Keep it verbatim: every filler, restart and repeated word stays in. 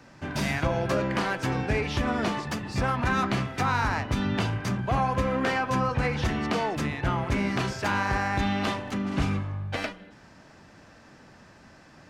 And all the constellations somehow confide of all the revelations going on inside.